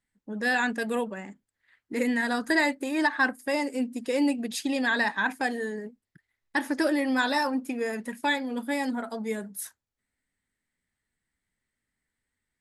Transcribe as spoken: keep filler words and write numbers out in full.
وده عن تجربة يعني. لأن لو طلعت تقيلة حرفيا انت كأنك بتشيلي معلقة، عارفة ال... عارفة تقلي المعلقة وانت بترفعي الملوخية، نهار أبيض.